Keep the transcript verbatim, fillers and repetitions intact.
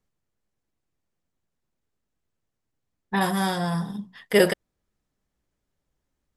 À, kiểu